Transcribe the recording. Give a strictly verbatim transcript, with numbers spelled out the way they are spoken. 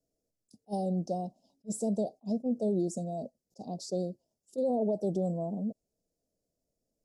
And uh, he said that I think they're using it to actually figure out what they're doing wrong